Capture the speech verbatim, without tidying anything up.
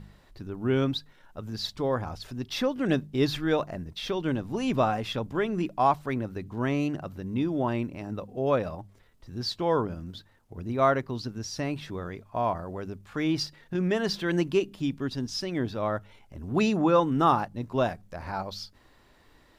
to the rooms of the storehouse. For the children of Israel and the children of Levi shall bring the offering of the grain of the new wine and the oil to the storerooms, where the articles of the sanctuary are, where the priests who minister and the gatekeepers and singers are, and we will not neglect the house